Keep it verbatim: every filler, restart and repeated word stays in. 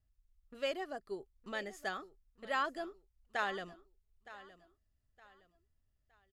వెఱవకు మనసా రాగం తాళం